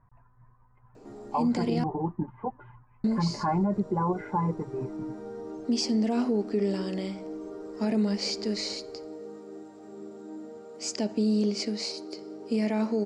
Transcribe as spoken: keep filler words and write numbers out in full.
Außer dem roten Fuchs kann keiner die blaue Scheibe lesen. Mis on rahuküllane, armastust, stabiilsust ja rahu.